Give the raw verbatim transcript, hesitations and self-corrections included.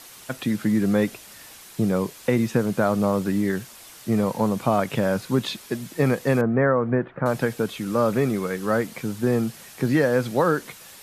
have to for you to make, you know, eighty-seven thousand dollars a year, you know, on a podcast, which in a, in a narrow niche context that you love anyway, right? Because then, because yeah, it's work,